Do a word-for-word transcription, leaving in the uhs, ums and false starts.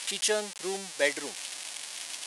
kitchen room bedroom